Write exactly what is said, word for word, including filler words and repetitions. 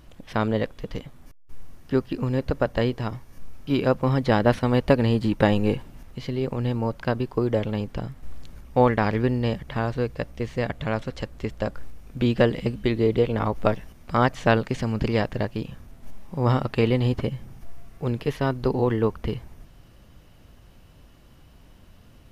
सामने रखते थे, क्योंकि उन्हें तो पता ही था कि अब वहाँ ज़्यादा समय तक नहीं जी पाएंगे, इसलिए उन्हें मौत का भी कोई डर नहीं था। और डार्विन ने अठारह सौ इकतीस से अठारह सौ छत्तीस तक बीगल एक ब्रिगेडियर नाव पर पाँच साल की समुद्री यात्रा की। वह अकेले नहीं थे, उनके साथ दो और लोग थे।